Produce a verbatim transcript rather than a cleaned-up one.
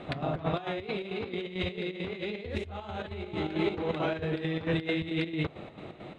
हमारी सारी उम्र